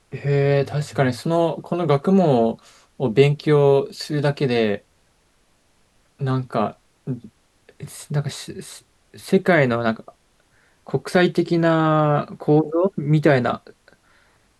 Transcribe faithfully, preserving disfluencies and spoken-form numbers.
へえ、確かにその、この学問を勉強するだけで、なんか、んなんかし、し世界のなんか国際的な構造みたいな